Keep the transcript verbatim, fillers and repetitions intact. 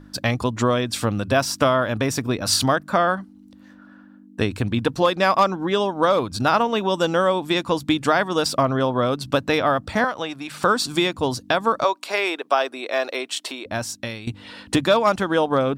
ankle droids from the Death Star, and basically a smart car. They can be deployed now on real roads. Not only will the Neuro vehicles be driverless on real roads, but they are apparently the first vehicles ever okayed by the N H T S A to go onto real roads